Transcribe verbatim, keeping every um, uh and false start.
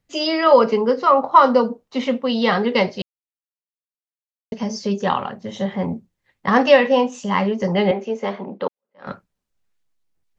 肌肉，整个状况都就是不一样，就感觉开始睡觉了，就是很，然后第二天起来就整个人精神很多。这样